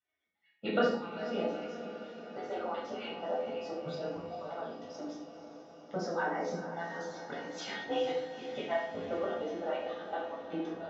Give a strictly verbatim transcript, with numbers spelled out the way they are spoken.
Y pues como tú decías, es, desde joven se caracterizó por ser muy jugador, entonces pues ojalá ese tenga más esa predicción de que en algún punto Colombia tendrá algún título